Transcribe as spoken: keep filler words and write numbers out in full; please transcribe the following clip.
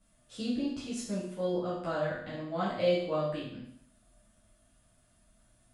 Heaping teaspoonful of butter and one egg well beaten.